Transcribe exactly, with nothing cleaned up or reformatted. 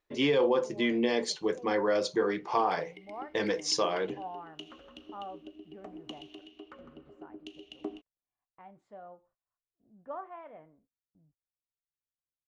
idea what to do next with my Raspberry Pi, Emmett sighed. Of your new venture that you decided to do. And so go ahead and